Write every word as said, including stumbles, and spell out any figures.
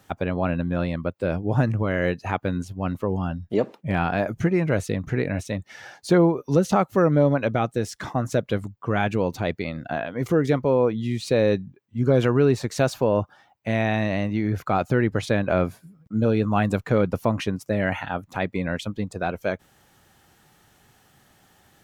happen in one in a million, but the one where it happens one for one. Yep. Yeah. Uh, pretty interesting. Pretty interesting. So let's talk for a moment about this concept of gradual typing. Uh, I mean, for example, you said you guys are really successful and you've got thirty percent of a million lines of code. The functions there have typing or something to that effect.